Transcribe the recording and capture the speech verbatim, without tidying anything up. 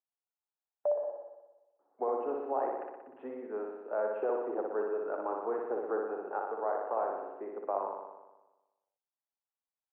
Well, just like Jesus, uh, Chelsea have risen and my voice has risen at the right time to speak about